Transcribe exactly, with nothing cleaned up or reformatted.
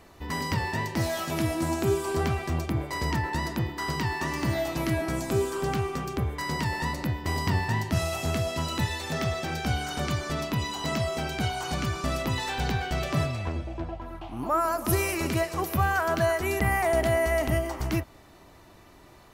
माजी के उफान